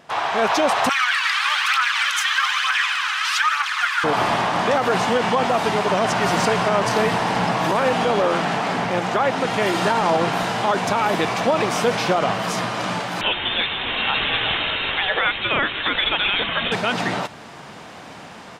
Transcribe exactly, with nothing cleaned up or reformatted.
has just the Mavericks win one nothing over the Huskies of Saint Cloud State. Ryan Miller and Dryden McKay now are tied at twenty-six shutouts. From the country.